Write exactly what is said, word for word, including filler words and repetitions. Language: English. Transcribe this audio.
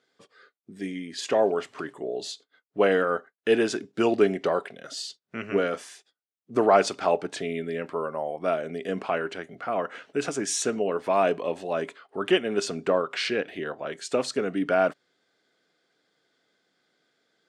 the Star Wars prequels, where it is building darkness mm-hmm. with the rise of Palpatine, the Emperor, and all of that, and the Empire taking power. This has a similar vibe of, like, we're getting into some dark shit here. Like, stuff's going to be bad.